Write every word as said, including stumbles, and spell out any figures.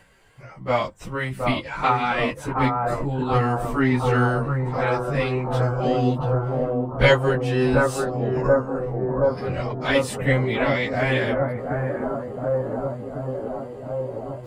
about three feet high. It's a big cooler, freezer kind of thing to hold beverages or, you know, ice cream. You know, I, I, I